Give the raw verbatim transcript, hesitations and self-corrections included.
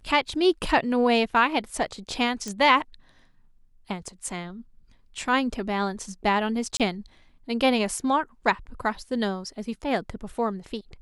Catch me cutting away if I had such a chance as that, answered Sam, trying to balance his bat on his chin and getting a smart rap across the nose as he failed to perform the feat.